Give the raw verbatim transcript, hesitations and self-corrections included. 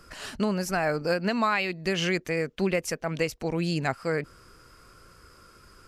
ну, не знаю, не мають де жити, туляться там десь по руїнах.